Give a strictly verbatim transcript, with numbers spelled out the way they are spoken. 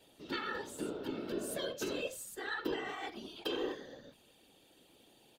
Pass, so chase somebody else.